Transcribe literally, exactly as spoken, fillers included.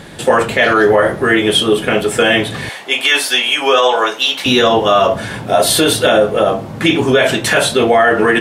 as far as catenary radius and those kinds of things. It gives the U L or the E T L uh, uh, uh, uh, people who actually test the wire and rated